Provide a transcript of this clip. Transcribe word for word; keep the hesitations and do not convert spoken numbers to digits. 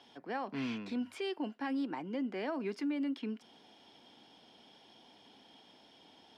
고요. 음. 김치 곰팡이 맞는데요. 요즘에는 김치